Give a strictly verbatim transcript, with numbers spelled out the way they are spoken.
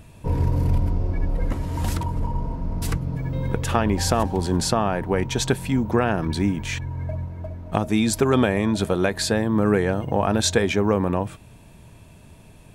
The tiny samples inside weigh just a few grams each. Are these the remains of Alexei, Maria, or Anastasia Romanov?